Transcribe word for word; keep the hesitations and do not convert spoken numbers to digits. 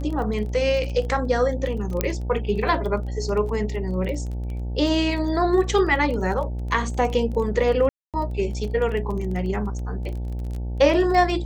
últimamente he cambiado de entrenadores, porque yo la verdad me asesoro con entrenadores y no muchos me han ayudado hasta que encontré el último que sí te lo recomendaría bastante. Él me ha dicho